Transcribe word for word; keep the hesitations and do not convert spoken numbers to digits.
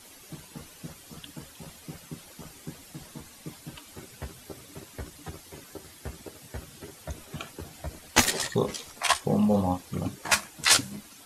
bomba mı attılar?